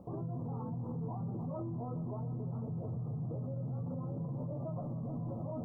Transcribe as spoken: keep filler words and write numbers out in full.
On the short course, running behind him.